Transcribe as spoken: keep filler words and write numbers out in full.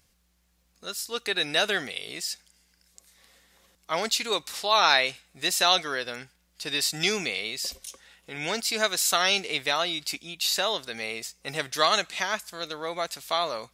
Let's look at another maze. I want you to apply this algorithm to this new maze, and once you have assigned a value to each cell of the maze and have drawn a path for the robot to follow,